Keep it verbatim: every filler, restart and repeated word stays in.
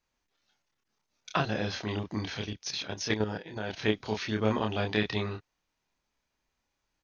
Alle elf Minuten verliebt sich ein Single in ein Fake-Profil beim Online-Dating.